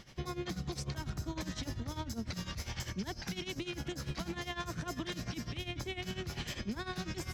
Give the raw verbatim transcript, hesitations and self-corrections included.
на кустах клочья флагов, на перебитых фонарях обрывки петель, на